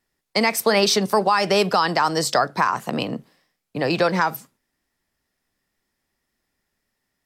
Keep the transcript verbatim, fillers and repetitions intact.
an explanation for why they've gone down this dark path. I mean, you know, you don't have